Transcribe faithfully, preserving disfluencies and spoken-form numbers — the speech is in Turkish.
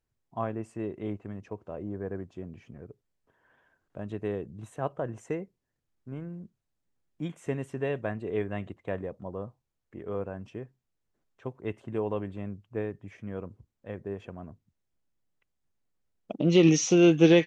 Ailesi eğitimini çok daha iyi verebileceğini düşünüyorum. Bence de lise, hatta lisenin ilk senesi de bence evden git gel yapmalı bir öğrenci. Çok etkili olabileceğini de düşünüyorum evde yaşamanın. Bence lisede direkt